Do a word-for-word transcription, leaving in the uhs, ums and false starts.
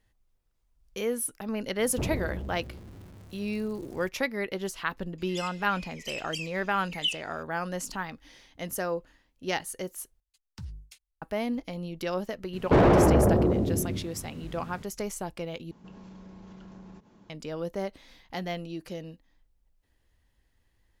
is, I mean, it is a trigger. Like, you were triggered. It just happened to be on Valentine's Day or near Valentine's Day or around this time. And so, yes, it's happen and you deal with it, but you don't have to stay stuck in it. Just like she was saying, you don't have to stay stuck in it. You can deal with it, and then you can